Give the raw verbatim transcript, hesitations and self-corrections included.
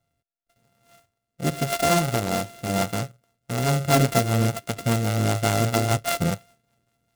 With the Star Wars, however, the non-partisan units became a more valuable option.